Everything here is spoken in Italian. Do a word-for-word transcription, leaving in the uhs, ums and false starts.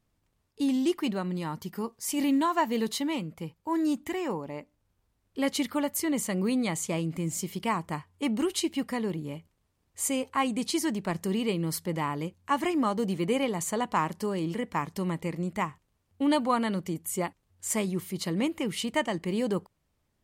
Il liquido amniotico si rinnova velocemente, ogni tre ore. La circolazione sanguigna si è intensificata e bruci più calorie. Se hai deciso di partorire in ospedale, avrai modo di vedere la sala parto e il reparto maternità. Una buona notizia: sei ufficialmente uscita dal periodo